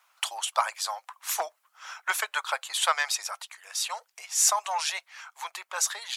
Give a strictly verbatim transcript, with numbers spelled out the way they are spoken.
Arthrose par exemple. Faux. Le fait de craquer soi-même ses articulations est sans danger. Vous ne déplacerez